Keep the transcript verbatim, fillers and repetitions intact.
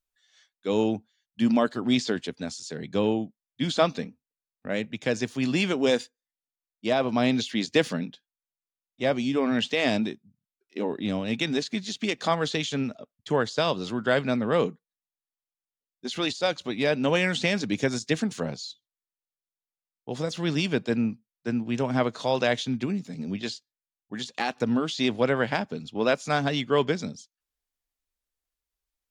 Go do market research if necessary. Go do something, right? Because if we leave it with, yeah, but my industry is different. Yeah, but you don't understand. Or, you know, and again, this could just be a conversation to ourselves as we're driving down the road. This really sucks, but yeah, nobody understands it because it's different for us. Well, if that's where we leave it, then then we don't have a call to action to do anything. And we just, we're just at the mercy of whatever happens. Well, that's not how you grow a business.